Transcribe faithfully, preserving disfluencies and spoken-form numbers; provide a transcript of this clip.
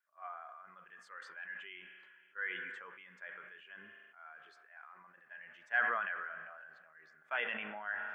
uh, unlimited source of energy, very utopian type of vision, uh, just unlimited energy to everyone. Everyone knows no reason to fight anymore.